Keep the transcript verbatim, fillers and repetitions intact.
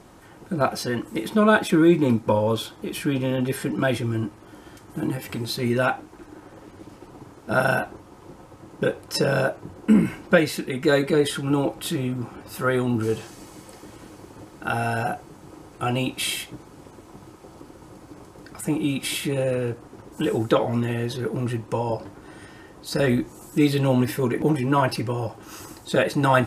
That's it. It's not actually reading bars, it's reading a different measurement. I don't know if you can see that. Uh, but uh, basically it goes from zero to three hundred. Uh, and each, I think each uh, little dot on there is a one hundred bar. So these are normally filled at one hundred ninety bar. So it's nine